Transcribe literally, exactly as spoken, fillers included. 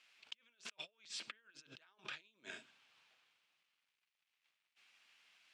given us the Holy Spirit as a down payment.